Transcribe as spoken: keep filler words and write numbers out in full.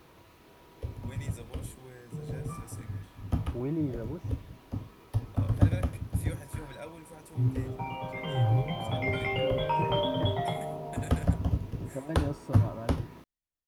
ويني ذا بوش وذا جاز سينجر. ويني ذا بوش. اه خلي بالك في واحد فيهم الاول وفي واحد فيهم التاني عشان ايه صعب عليك. ثواني يا اسطى.